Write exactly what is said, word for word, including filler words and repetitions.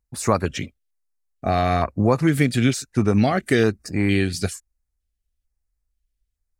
strategy. Uh, what we've introduced to the market is the